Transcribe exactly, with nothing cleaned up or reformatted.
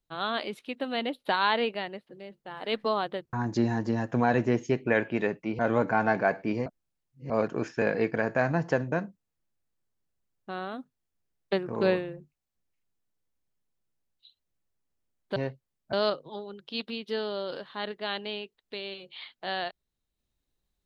हाँ, इसकी तो मैंने सारे गाने सुने, सारे बहुत अच्छे। हाँ जी, हाँ जी, हाँ, तुम्हारे जैसी एक लड़की रहती है और वह गाना गाती है। और उस एक रहता है ना, चंदन। हाँ, तो बिल्कुल। तो, है। तो उनकी भी जो हर गाने पे